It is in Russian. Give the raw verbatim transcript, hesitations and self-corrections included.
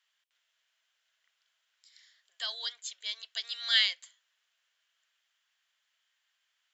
да он тебя не понимает